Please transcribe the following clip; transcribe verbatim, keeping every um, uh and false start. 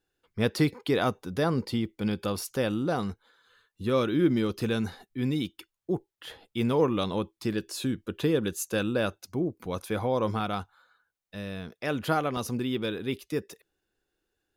Men jag tycker att den typen av ställen gör Umeå till en unik ort i Norrland och till ett supertrevligt ställe att bo på. Att vi har de här eh, eldsjälarna som driver riktigt